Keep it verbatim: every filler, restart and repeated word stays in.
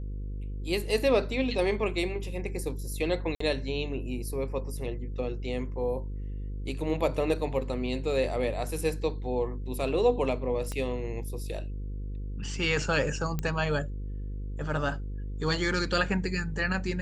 Y es, es debatible también porque hay mucha gente que se obsesiona con ir al gym y, y sube fotos en el gym todo el tiempo. Y como un patrón de comportamiento de, a ver, ¿haces esto por tu salud o por la aprobación social? Sí, eso, eso es un tema igual, es verdad. Igual yo creo que toda la gente que entrena tiene